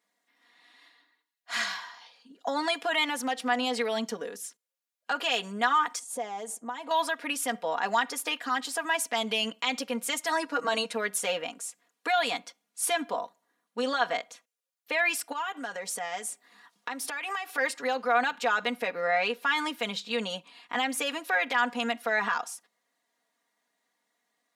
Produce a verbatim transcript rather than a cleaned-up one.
Only put in as much money as you're willing to lose. Okay, Not says, my goals are pretty simple. I want to stay conscious of my spending and to consistently put money towards savings. Brilliant. Simple. We love it. Fairy Squad Mother says, I'm starting my first real grown-up job in February, finally finished uni, and I'm saving for a down payment for a house.